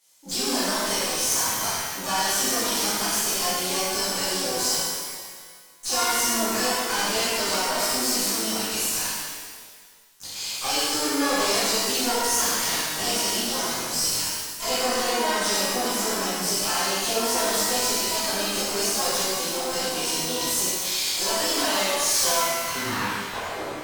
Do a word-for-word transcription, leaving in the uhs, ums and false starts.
Di una notte fissata dalla sindrome fantastica di Hector Berlioz, Charles Munger ha diretto la Boston Symphony Orchestra. È il turno dell'aggettivo sacra riferito alla musica. Ricorderemo oggi alcune forme musicali che usano specificatamente questo aggettivo per definirsi. La prima è